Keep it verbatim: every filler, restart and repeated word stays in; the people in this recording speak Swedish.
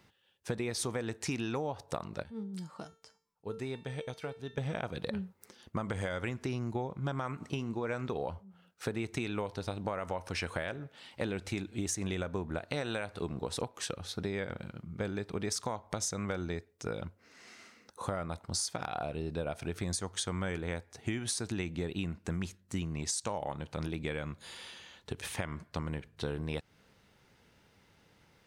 För det är så väldigt tillåtande. Mm, skönt. Och det är, jag tror att vi behöver det. Mm. Man behöver inte ingå, men man ingår ändå. Mm. För det är tillåtet att bara vara för sig själv. Eller till, i sin lilla bubbla. Eller att umgås också. Så det är väldigt, och det skapas en väldigt eh, skön atmosfär i det där. För det finns ju också möjlighet. Huset ligger inte mitt inne i stan. Utan ligger en typ femton minuter ner.